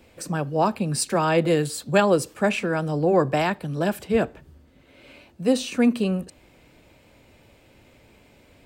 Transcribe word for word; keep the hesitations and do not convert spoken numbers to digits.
my walking stride as well as pressure on the lower back and left hip. This shrinking